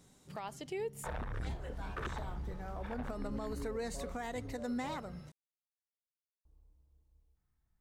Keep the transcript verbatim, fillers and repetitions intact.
Prostitutes? Everybody shopped in Auburn, from the most aristocratic to the madam.